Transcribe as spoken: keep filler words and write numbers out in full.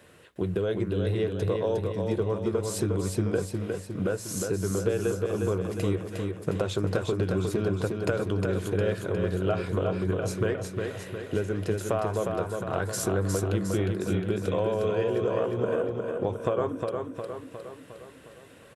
والدواجن اللي هي بتبقى اه بتدينا برضه نفس البروتين ده بس بمبالغ اكبر بكتير. فانت عشان تاخد البروتين اللي انت بتاخده من الفراخ او من اللحمه او من الاسماك لازم تدفع مبلغ، عكس لما تجيب البيض اه غالي نوعا ما مؤخرا